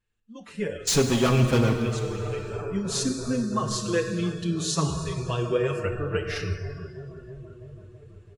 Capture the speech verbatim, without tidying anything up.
Look here, said the young fellow desperately, you simply must let me do something by way of reparation.